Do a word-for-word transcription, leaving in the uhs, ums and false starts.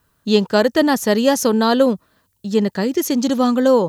என் கருத்த நான் சரியா சொன்னாலும் என்ன கைது செஞ்சுடுவாங்களோ?